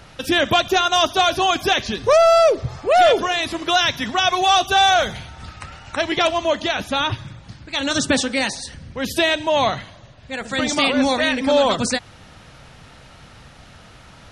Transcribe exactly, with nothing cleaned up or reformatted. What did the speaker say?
Let's hear Bucktown All-Stars horn section. Woo! Woo! Jeff Rains from Galactic. Robert Walter. Hey, we got one more guest, huh? We got another special guest. Where's Stan Moore? We got a friend, Stan Moore. Stan Moore.